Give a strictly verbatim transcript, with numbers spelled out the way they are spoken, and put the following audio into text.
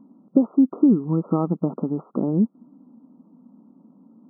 Bessie, too, was rather better this day.